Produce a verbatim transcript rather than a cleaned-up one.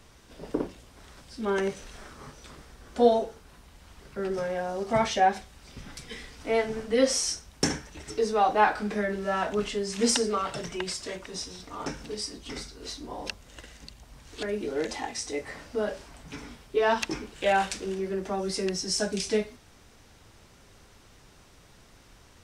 It's my pole, or my uh, lacrosse shaft. And this is about that compared to that, which is, this is not a D-stick, this is not, this is just a small regular attack stick. But yeah, yeah, and you're gonna probably say this is sucky stick.